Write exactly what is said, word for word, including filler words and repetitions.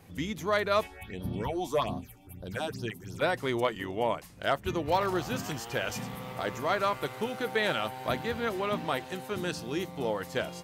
beads right up, and rolls off. And that's exactly what you want. After the water resistance test, I dried off the Cool Cabana by giving it one of my infamous leaf blower tests.